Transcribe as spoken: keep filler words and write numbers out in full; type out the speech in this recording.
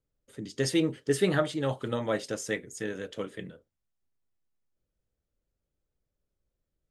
Finde ich. Deswegen, deswegen habe ich ihn auch genommen, weil ich das sehr, sehr, sehr toll finde.